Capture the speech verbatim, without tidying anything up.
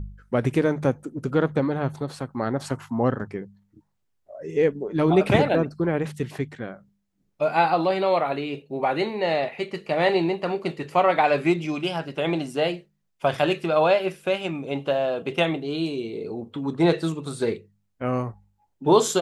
وبعد كده انت ت- تجرب تعملها في نفسك مع نفسك في مرة كده. إيه، لو آه، نجحت بقى فعلا. تكون عرفت الفكرة. آه، آه، الله ينور عليك. وبعدين آه، حته كمان ان انت ممكن تتفرج على فيديو ليها هتتعمل ازاي، فيخليك تبقى واقف فاهم انت بتعمل ايه وبت- والدنيا تظبط ازاي. اه. بص